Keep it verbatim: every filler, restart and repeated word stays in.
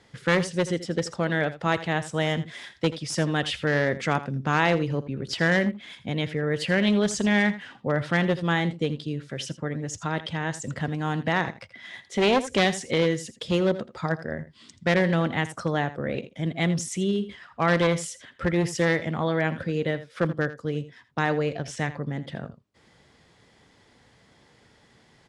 first visit to this corner of podcast land. Thank you so much for dropping by. We hope you return. And if you're a returning listener or a friend of mine, thank you for supporting this podcast and coming on back. Today's guest is Caleb Parker, better known as Collaborate, an M C, artist, producer, and all-around creative from Berkeley by way of Sacramento.